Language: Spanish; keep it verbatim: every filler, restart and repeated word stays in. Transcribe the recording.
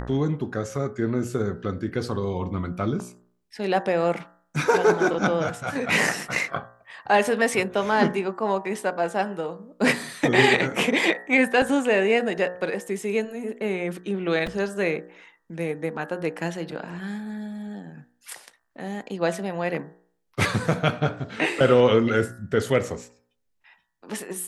¿Tú en tu casa tienes eh, planticas or- ornamentales? Soy la peor. Las mato todas. A veces me siento mal, digo como, ¿qué está pasando? Sí, eh, ¿Qué, qué está sucediendo? Ya, pero estoy siguiendo eh, influencers de, de, de matas de casa y yo, ah, ah, igual se me mueren. pero es- te esfuerzas. Pues,